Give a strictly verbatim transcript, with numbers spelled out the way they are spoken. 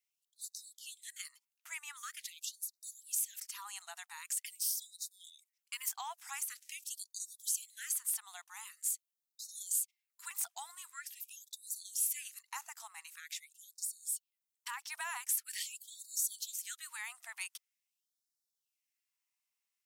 Linen, premium luggage options, fully soft Italian leather bags, and so much more. And is all priced at fifty to eighty percent less than similar brands. Plus, Quince only works with factories that use safe and ethical manufacturing practices. Pack your bags with high-quality essentials you'll be wearing for vacation.